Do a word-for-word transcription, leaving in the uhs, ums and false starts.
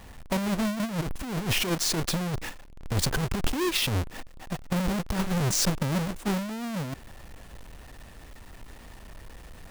And the foolish judge said to me, there's a complication, and they died something for me.